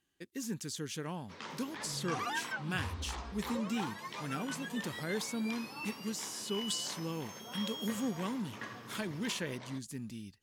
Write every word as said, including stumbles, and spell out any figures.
It isn't a search at all. Don't search, match with Indeed. When I was looking to hire someone, it was so slow and overwhelming. I wish I had used Indeed.